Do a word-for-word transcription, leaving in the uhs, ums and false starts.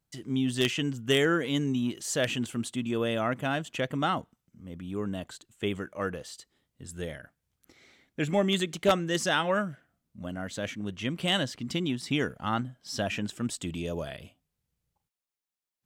musicians. They're in the Sessions from Studio A archives. Check them out. Maybe your next favorite artist is there. There's more music to come this hour when our session with Jim Canis continues here on Sessions from Studio A.